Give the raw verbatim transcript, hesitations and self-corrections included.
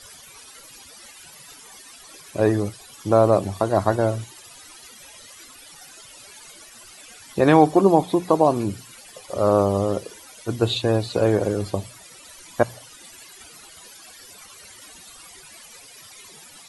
ايوه. لا لا، حاجة حاجة. يعني هو كله مبسوط طبعا. آه الدشاش، ايوه ايوه صح.